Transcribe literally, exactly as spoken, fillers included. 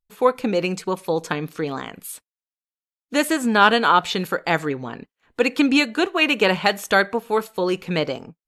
before committing to a full-time freelance. This is not an option for everyone, but it can be a good way to get a head start before fully committing.